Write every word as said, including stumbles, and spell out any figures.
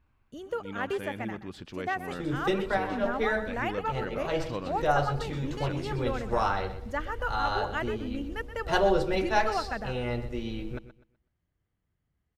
You know what I'm saying? He went through a situation where so you've been crashing up here, and it two thousand two twenty-two inch ride. Uh, the pedal is Mapex, and the